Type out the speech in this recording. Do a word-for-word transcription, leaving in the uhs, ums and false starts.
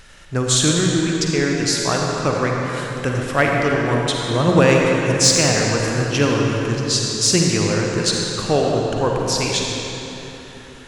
No sooner do we tear this final covering than the frightened little ones run away and scatter with an agility that is singular at this cold and torpid season.